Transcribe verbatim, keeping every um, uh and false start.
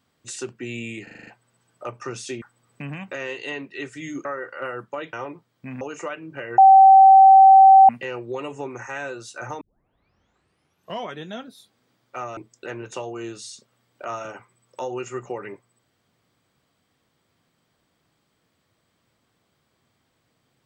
to be a procedure. Mm-hmm. and, and if you are, are bike down, mm-hmm. always ride in pairs, and one of them has a helmet. Oh, I didn't notice. Uh, and it's always, uh, always recording.